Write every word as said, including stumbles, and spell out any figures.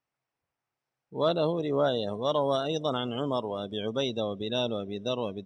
وله رواية. وروى أيضا عن عمر وأبي عبيدة وبلال وأبي ذر وأبي